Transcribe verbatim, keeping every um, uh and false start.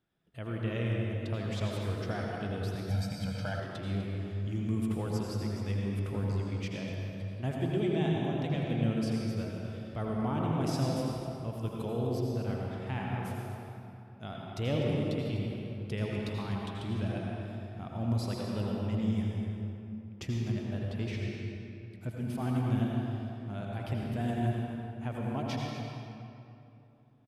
every day and tell yourself you're attracted to those things. Those things are attracted to you. You move towards those things, they move towards you each day. And I've been doing that, and one thing I've been noticing is that by reminding myself of the goals that I have uh, daily, taking daily time to do that, uh, almost like a little mini two-minute meditation, I've been finding that uh, I can then have a much